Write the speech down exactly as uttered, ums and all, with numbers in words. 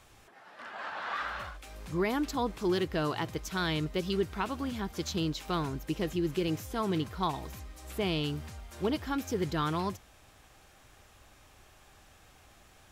Graham told Politico at the time that he would probably have to change phones because he was getting so many calls, saying, "When it comes to the Donald,